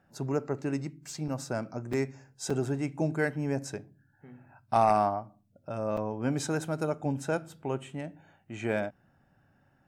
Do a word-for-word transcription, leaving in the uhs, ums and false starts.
co bude pro ty lidi přínosem a kdy se dozvědí konkrétní věci. Hmm. A uh, vymysleli jsme teda koncept společně, že